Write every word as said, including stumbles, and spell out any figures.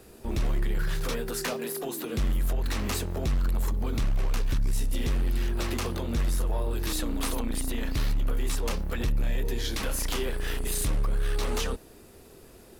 Мой грех, твоя доска, блядь, с постерами и фотками. Все помню, как на футбольном поле мы сидели, а ты потом нарисовал это все на том листе и повесила, блядь, на этой же доске. И, сука, поначалу